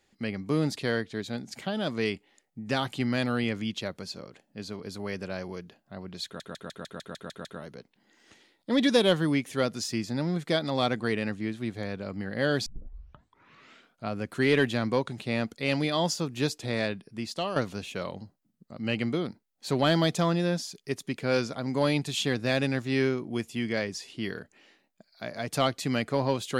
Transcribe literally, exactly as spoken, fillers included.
Megan Boone's characters, and it's kind of a documentary of each episode is a, is a way that I would I would describe, describe it. And we do that every week throughout the season, and we've gotten a lot of great interviews. We've had Amir Aris, uh, the creator, John Bokenkamp, and we also just had the star of the show, uh, Megan Boone. So why am I telling you this? It's because I'm going to share that interview with you guys here. I, I talked to my co-host, Troy